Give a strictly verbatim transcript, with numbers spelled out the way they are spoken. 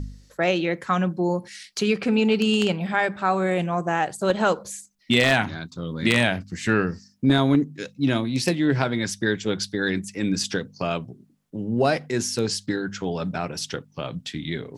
right? You're accountable to your community and your higher power and all that. So it helps. Yeah. Yeah, totally. Yeah, for sure. Now, when, you know, you said you were having a spiritual experience in the strip club. What is so spiritual about a strip club to you?